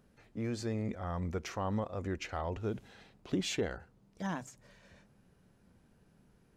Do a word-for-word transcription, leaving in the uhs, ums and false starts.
using um, the trauma of your childhood. Please share. Yes.